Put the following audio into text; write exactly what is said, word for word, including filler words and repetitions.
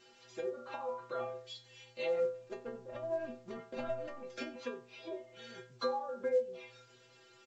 So the Koch brothers. And the Republicans, garbage.